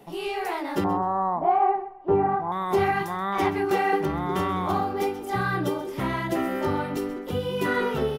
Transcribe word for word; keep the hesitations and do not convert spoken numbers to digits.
here and a there, here a Sarah, everywhere. Old MacDonald had a farm, E I E